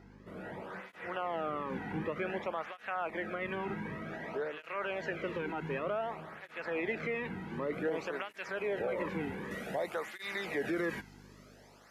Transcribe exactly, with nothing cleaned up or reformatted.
una puntuación mucho más baja a Greg Minor por el error en ese intento de mate. Ahora el que se dirige Michael con semblante serio es Michael Finley. Michael Finley, que tiene